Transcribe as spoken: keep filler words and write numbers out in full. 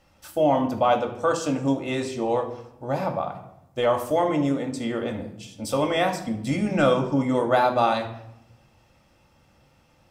formed by the person who is your rabbi. They are forming you into your image. And so let me ask you, do you know who your rabbi